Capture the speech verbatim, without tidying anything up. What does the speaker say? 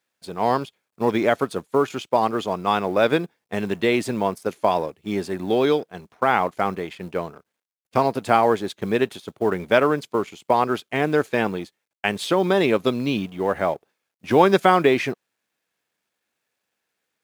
in arms, nor the efforts of first responders on nine eleven and in the days and months that followed. He is a loyal and proud foundation donor. Tunnel to Towers is committed to supporting veterans, first responders, and their families, and so many of them need your help. Join the foundation